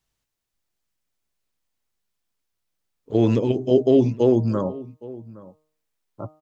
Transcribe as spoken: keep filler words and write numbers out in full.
Ou, n- ou, ou, ou, ou não.